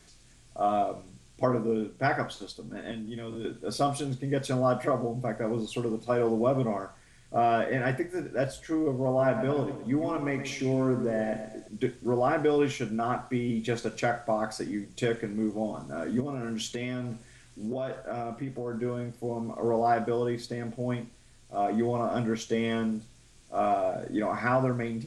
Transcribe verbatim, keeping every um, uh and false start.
um, part of the backup system. And, and, you know, the assumptions can get you in a lot of trouble. In fact, that was sort of the title of the webinar. Uh, and I think that that's true of reliability. You want to make sure that reliability should not be just a checkbox that you tick and move on. Uh, you want to understand what uh, people are doing from a reliability standpoint. Uh, you want to understand, uh, you know, how they're maintaining